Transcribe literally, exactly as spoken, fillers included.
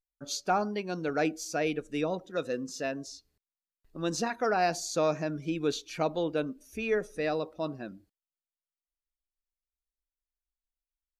standing on the right side of the altar of incense. And when Zacharias saw him, he was troubled, and fear fell upon him.